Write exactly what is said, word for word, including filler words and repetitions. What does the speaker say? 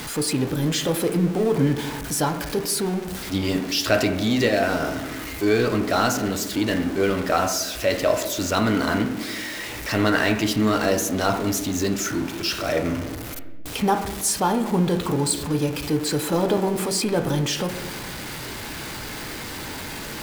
Fossile Brennstoffe im Boden sagt dazu: Die Strategie der Öl- und Gasindustrie, denn Öl und Gas fällt ja oft zusammen an, kann man eigentlich nur als nach uns die Sintflut beschreiben. Knapp zweihundert Großprojekte zur Förderung fossiler Brennstoffe